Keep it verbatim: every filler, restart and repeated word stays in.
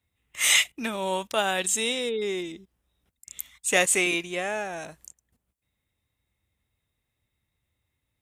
No, parce. Sea seria.